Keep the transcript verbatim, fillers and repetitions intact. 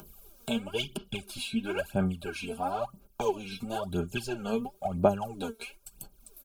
Aymeric est issu de la famille de Girard, originaire de Wezenobre en Bas-Languedoc.